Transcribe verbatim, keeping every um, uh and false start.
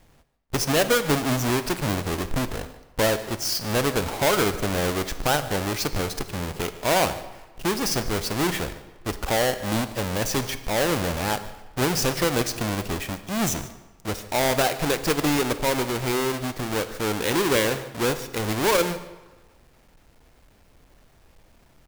It's never been easier to communicate with people, but it's never been harder to know which platform you're supposed to communicate on. Here's a simpler solution. With Call, Meet, and Message all in one app, RingCentral makes communication easy. With all that connectivity in the palm of your hand, you can work from anywhere with anyone.